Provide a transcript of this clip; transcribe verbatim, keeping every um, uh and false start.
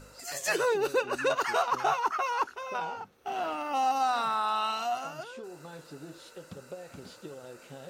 I'm sure most of this at the back is still okay.